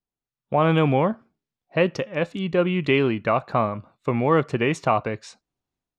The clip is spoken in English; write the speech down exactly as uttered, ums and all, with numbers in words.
Want to know more? Head to F E W daily dot com for more of today's topics.